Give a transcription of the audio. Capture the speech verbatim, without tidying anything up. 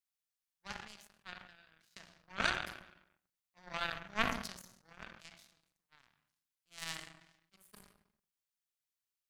what makes partnership work, or more than just work, actually thrive. And it's the